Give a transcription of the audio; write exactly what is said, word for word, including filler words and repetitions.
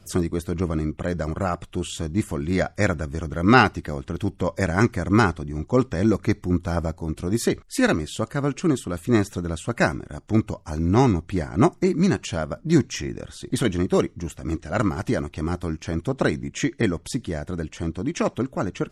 di questo giovane in preda a un raptus di follia era davvero drammatica, oltretutto era anche armato di un coltello che puntava contro di sé. Si era messo a cavalcione sulla finestra della sua camera, appunto al nono piano, e minacciava di uccidersi. I suoi genitori, giustamente allarmati, hanno chiamato il centotredici e lo psichiatra del centodiciotto, il quale cercava